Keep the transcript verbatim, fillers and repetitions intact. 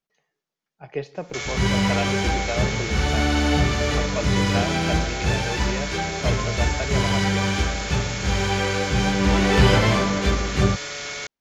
Aquesta proposta serà notificada als sol·licitants, als quals tindrà un termini de deu dies per presentar-hi al·legacions.